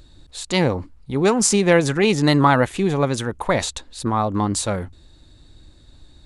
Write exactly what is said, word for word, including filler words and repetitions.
Still, you will see there is reason in my refusal of his request, smiled Monceux.